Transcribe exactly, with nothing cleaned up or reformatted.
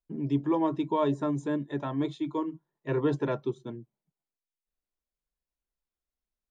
diplomatikoa izan zen eta Mexikon erbesteratu zen.